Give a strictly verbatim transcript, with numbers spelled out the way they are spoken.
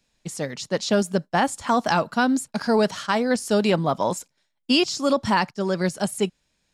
research that shows the best health outcomes occur with higher sodium levels. Each little pack delivers a significant